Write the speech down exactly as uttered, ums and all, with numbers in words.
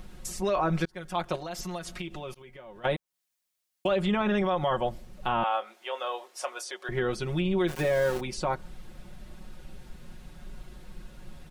slow. I'm just going to talk to less and less people as we go, right? Well, if you know anything about Marvel, um, you'll know some of the superheroes. And we were there. We saw